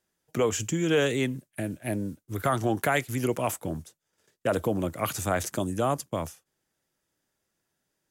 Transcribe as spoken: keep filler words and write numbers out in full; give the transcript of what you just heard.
procedure in. En, en we gaan gewoon kijken wie erop afkomt. Ja, er komen dan achtenvijftig kandidaten op af.